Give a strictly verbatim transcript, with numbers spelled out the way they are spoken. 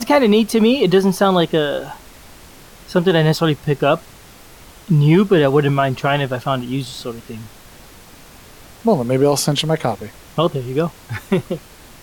It's kind of neat to me. It doesn't sound like a something I necessarily pick up new, but I wouldn't mind trying if I found it used sort of thing. Well, then maybe I'll send you my copy. Oh, there you go.